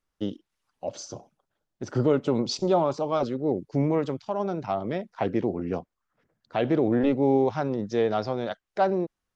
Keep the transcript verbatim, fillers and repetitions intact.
없어. 그래서 그걸 좀 신경을 써가지고 국물을 좀 털어낸 다음에 갈비를 올려. 갈비를 올리고 한 이제 나서는 약간